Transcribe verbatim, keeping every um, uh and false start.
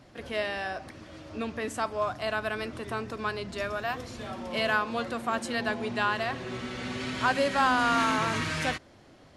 Perché non pensavo era veramente tanto maneggevole, era molto facile da guidare, aveva